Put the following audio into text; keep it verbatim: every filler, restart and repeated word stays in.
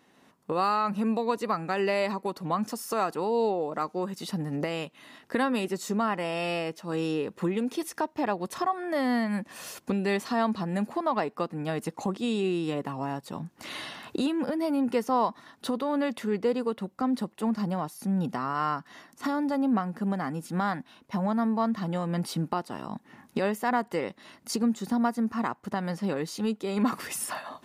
으앙 햄버거집 안 갈래 하고 도망쳤어야죠 라고 해주셨는데, 그러면 이제 주말에 저희 볼륨 키즈 카페라고 철없는 분들 사연 받는 코너가 있거든요. 이제 거기에 나와야죠. 임은혜님께서 저도 오늘 둘 데리고 독감 접종 다녀왔습니다. 사연자님만큼은 아니지만 병원 한번 다녀오면 진 빠져요. 열 살 아들 지금 주사 맞은 팔 아프다면서 열심히 게임하고 있어요.